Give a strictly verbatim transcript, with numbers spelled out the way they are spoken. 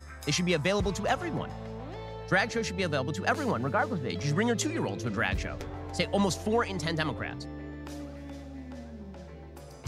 They should be available to everyone. Drag shows should be available to everyone, regardless of age. You should bring your two-year-old to a drag show. Say almost four in ten Democrats.